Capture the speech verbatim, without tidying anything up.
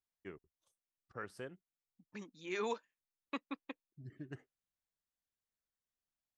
You. Person. You.